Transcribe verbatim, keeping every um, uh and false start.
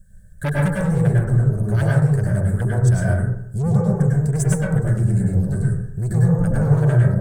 கடற்கரையில் நடக்கும் ஒரு காலாண்டு கல்யாண விழாச்சாரம் இந்து மற்றும் கிறிஸ்தவ பண்டிகைகளின் போது மிகவும் பிரபலமான